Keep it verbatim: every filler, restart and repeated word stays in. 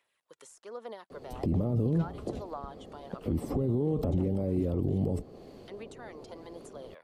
With the skill of an acrobat, he got into the lodge by an upper el fuego, también hay algún mod. And returned ten minutes later.